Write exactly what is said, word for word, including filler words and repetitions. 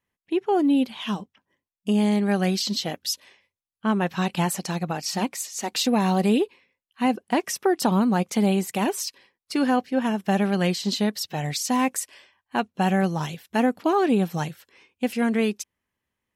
People need help in relationships. On my podcast, I talk about sex, sexuality. I have experts on, like today's guest, to help you have better relationships, better sex, a better life, better quality of life if you're under eighteen.